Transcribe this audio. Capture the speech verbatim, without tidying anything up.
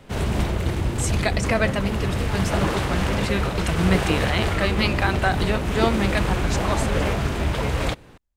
Sí, es que a ver, también te lo estoy pensando por cuarenta años y también me tira, ¿eh? Que a mí me encanta, yo, yo me encantan las cosas.